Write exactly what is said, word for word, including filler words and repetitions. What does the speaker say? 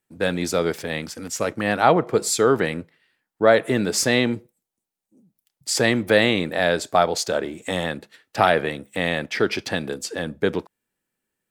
than these other things. And it's like, man, I would put serving right in the same same vein as Bible study and tithing and church attendance and biblical.